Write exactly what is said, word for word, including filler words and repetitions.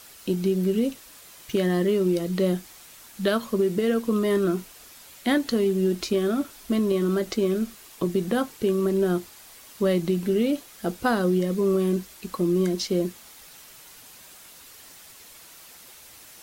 i digri piero aryo wi adek dok obibedo kumeno ento i wi otieno me nino matin obidok piny manok wa digri apar wi abung'wen i kom mia achiel.